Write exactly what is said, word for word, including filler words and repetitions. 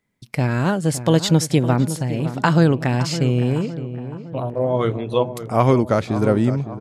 ze společnosti OneSafe. Ahoj Lukáši. Ahoj Honzo. Ahoj Lukáši, zdravím.